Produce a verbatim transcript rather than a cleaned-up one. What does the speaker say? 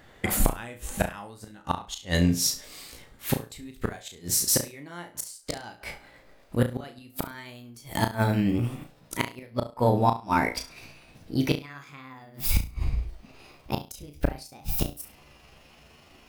like five thousand options for toothbrushes, so you're not stuck with what you find um, at your local Walmart. You can now have a toothbrush that fits